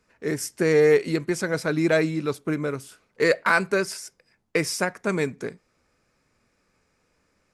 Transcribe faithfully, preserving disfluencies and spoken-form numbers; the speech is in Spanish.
Este, y empiezan a salir ahí los primeros. Eh, antes, exactamente.